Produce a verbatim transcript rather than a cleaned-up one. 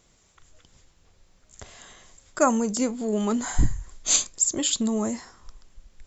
камеди вумен смешное